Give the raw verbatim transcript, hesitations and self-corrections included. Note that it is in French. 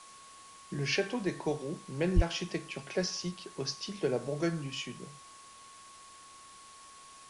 Le château des Corroux mène l'architecture classique au style de la Bourgogne du Sud.